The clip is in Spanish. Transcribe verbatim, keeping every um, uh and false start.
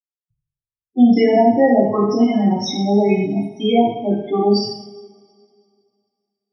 Integrante de la cuarta generación de la dinastía de Arturo C.